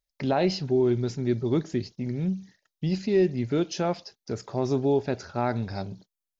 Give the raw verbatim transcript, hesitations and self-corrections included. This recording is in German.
Gleichwohl müssen wir berücksichtigen, wie viel die Wirtschaft des Kosovo vertragen kann.